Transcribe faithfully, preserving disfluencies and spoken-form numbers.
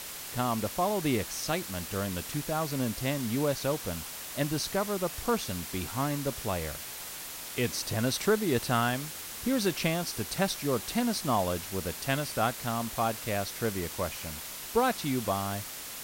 com to follow the excitement during the two thousand ten U S Open and discover the person behind the player. It's tennis trivia time. Here's a chance to test your tennis knowledge with a tennis dot com podcast trivia question. Brought to you by